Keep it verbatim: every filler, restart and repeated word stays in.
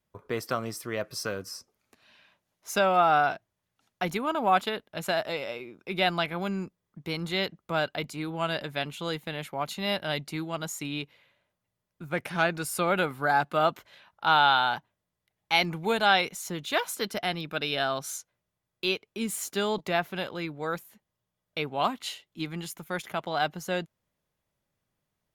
based on these three episodes. So uh, I do want to watch it. I said I, I, again, like I wouldn't binge it, but I do want to eventually finish watching it, and I do want to see the kind of sort of wrap up. Uh, and would I suggest it to anybody else? It is still definitely worth a watch, even just the first couple of episodes.